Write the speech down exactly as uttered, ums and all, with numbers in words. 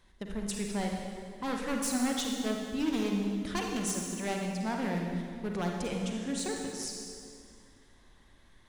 The prince replied, I have heard so much of the beauty and kindness of the dragon's mother and would like to enter her service.